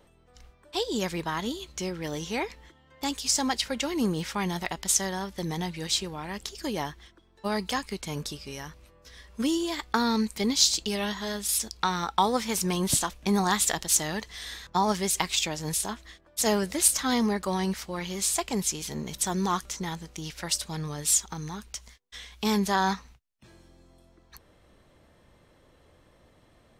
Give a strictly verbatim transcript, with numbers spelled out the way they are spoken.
Hey everybody, Dear Rilly here. Thank you so much for joining me for another episode of the Men of Yoshiwara Kikuya, or Gyakuten Kikuya. We um, finished Iraha's, uh, all of his main stuff in the last episode, all of his extras and stuff. So this time we're going for his second season. It's unlocked now that the first one was unlocked. And uh,